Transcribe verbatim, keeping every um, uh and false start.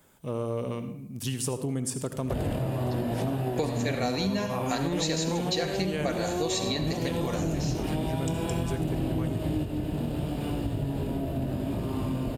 dřív zlatou minci, tak tam taky. Ponferradina anuncia su fichaje para las dos siguientes temporadas.